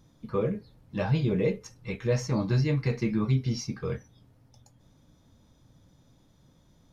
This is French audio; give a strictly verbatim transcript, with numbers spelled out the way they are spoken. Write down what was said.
Piscicole, la Riolette est classée en deuxième catégorie piscicole.